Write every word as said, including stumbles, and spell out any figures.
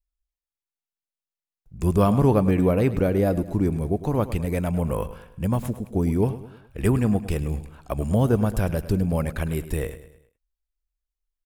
Thutha wa mũrũgamĩrĩri wa library ya thukuru ĩmwe gũkorwo akĩnegena mũno nĩ mabuku kũiywo, rĩu nĩ mũkenu amu mothe matandatũ nĩ monekanĩte.